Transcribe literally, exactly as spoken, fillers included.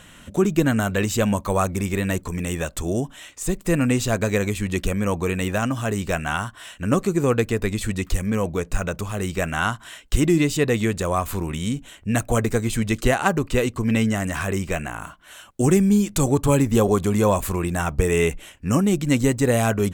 Kũringana na ndari cia mwaka wa ngiri igĩrĩ na ikũmi na ithatũ, sekta ĩno nĩ ĩcangagĩra gĩcunjĩ kĩa mĩrongo ĩrĩ na ithano harĩ igana na nokĩo gĩthondekete gĩcunjĩ kĩa mĩrongo ĩtandatũ harĩ igana kĩa indo iria ciendagio nja wa bũrũri na kwandĩka gĩcunjĩ kĩa andũ kĩa ikũmi na inyanya harĩ igana. Ũrĩmi to gũtwarithia wonjoria wa bũrũri na mbere, no nĩ nginyagia njĩra ya andũ